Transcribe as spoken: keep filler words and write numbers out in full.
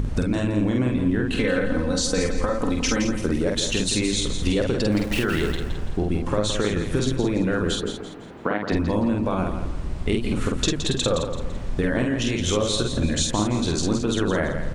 The men and women in your care, unless they have properly trained for the exigencies of the epidemic period, will be prostrated physically and nervously, racked in bone and body, aching from tip to toe, their energy exhausted and their spines as limp as a rag.